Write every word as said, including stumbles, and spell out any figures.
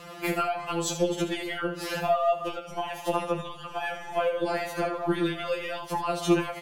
You know, I was supposed to be here, uh, but my, my, my, my life got really, really ill for the last two and a half